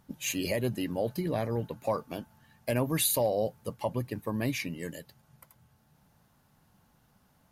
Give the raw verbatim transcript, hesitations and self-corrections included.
She headed the Multilateral Department and oversaw the Public Information Unit.